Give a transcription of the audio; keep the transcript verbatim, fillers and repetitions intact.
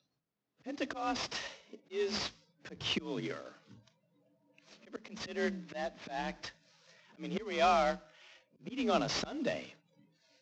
Pentecost is peculiar. Have you ever considered that fact? I mean, here we are, meeting on a Sunday.